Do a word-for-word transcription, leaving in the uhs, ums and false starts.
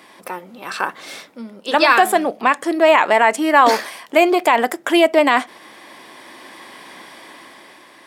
กันเนี่ยค่ะแล้วมันก็สนุกมากขึ้นด้วยอ่ะเวลาที่เราเล่นด้วยกันแล้วก็เครียดด้วยนะ